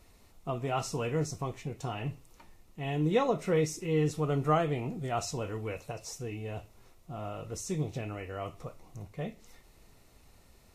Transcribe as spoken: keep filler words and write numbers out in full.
of the oscillator as a function of time. And the yellow trace is what I'm driving the oscillator with. That's the, uh, uh, the signal generator output. Okay.